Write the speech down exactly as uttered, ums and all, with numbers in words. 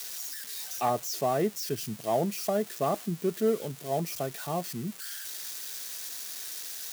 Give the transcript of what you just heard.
A zwei zwischen Braunschweig, Watenbüttel und Braunschweig-Hafen.